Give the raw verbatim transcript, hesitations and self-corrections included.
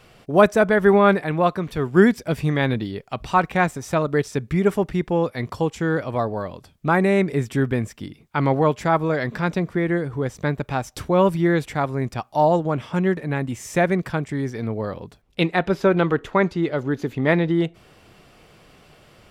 What's up, everyone, and welcome to Roots of Humanity, a podcast that celebrates the beautiful people and culture of our world. My name is Drew Binsky. I'm a world traveler and content creator who has spent the past twelve years traveling to all one hundred ninety-seven countries in the world. In episode number twenty of Roots of Humanity,